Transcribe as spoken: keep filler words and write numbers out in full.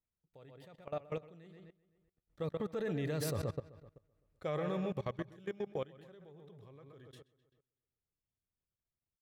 ପରୀକ୍ଷା ଫଳାଫଳକୁ ନେଇ ପ୍ରକୃତରେ ନିରାଶ, କାରଣ ମୁଁ ଭାବିଥିଲି ମୁଁ ପରୀକ୍ଷାରେ ବହୁତ ଭଲ କରିଛି।